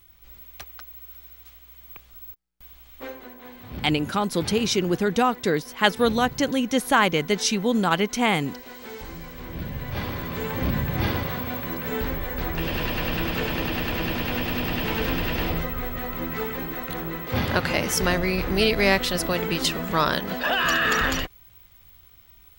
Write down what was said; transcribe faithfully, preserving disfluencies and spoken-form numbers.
And in consultation with her doctors, has reluctantly decided that she will not attend. Okay, so my re- immediate reaction is going to be to run.